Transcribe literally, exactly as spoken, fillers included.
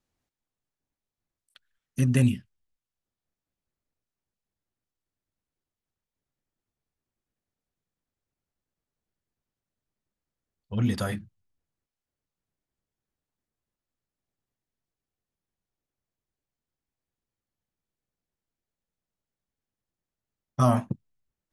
ايه الدنيا؟ قول لي طيب. اه.